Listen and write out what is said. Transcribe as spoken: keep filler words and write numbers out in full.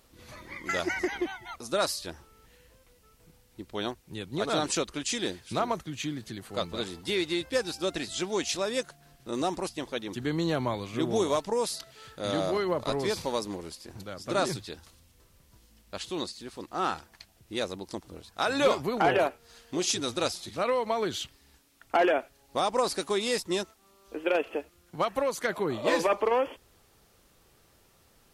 Да. Здравствуйте. Не понял. Нет, не а надо. Что, нам что, отключили? Что нам ли? Отключили телефон. Как, да. Подожди, девять девять пять двадцать два тридцать. Живой человек нам просто необходим. Тебе меня мало, живого. Любой вопрос, Любой вопрос. Ответ по возможности. Да, здравствуйте. Подъезд. А что у нас телефон? А, я забыл кнопку нажать. Алло. Вы, вы, Алло. Мужчина, здравствуйте. Здорово, малыш. Алло. Вопрос какой есть, нет? Здрасте. Вопрос какой есть? Вопрос.